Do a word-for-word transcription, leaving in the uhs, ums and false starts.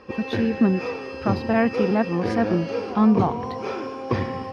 Achievement Prosperity Level seven unlocked.